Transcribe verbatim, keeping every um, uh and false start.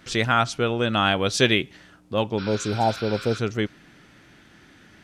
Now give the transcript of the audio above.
Mercy Hospital in Iowa City. Local Mercy Hospital officials